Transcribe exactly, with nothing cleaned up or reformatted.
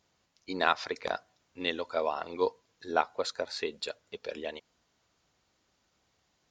In Africa, nell'Okavango, l'acqua scarseggia e per gli animali